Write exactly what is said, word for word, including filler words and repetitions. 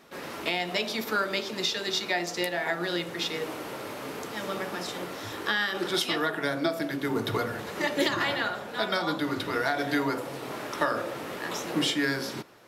And thank you for making the show that you guys did. I really appreciate it. And one more question. Um, Just for the record, it had nothing to do with Twitter. Yeah, I know. It had nothing to do with Twitter. It had to do with her, Absolutely. Who she is.